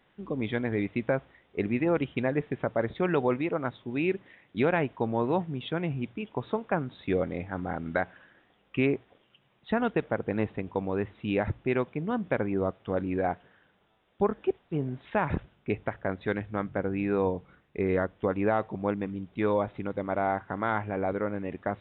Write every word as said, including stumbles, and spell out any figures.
cinco millones de visitas. El video original ese desapareció, lo volvieron a subir y ahora hay como dos millones y pico. Son canciones, Amanda, que ya no te pertenecen, como decías, pero que no han perdido actualidad. ¿Por qué pensás que estas canciones no han perdido eh, actualidad, como Él me mintió, Así no te amará jamás, La ladrona en el caso